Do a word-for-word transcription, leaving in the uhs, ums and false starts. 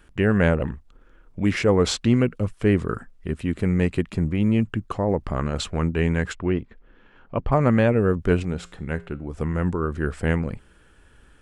Dear Madam, we shall esteem it a favor if you can make it convenient to call upon us one day next week, upon a matter of business connected with a member of your family.